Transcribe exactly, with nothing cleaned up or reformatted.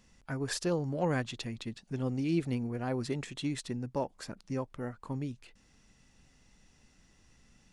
I was still more agitated than on the evening when I was introduced in the box at the Opéra Comique.